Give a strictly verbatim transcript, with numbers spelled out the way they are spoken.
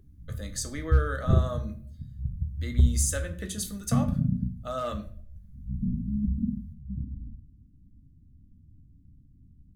I think. So we were um, maybe seven pitches from the top. Um,